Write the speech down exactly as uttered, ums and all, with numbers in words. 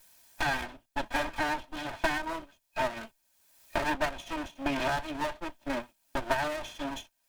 Uh, the penthouse being followed. Uh, everybody seems to be happy with it. The, the virus seems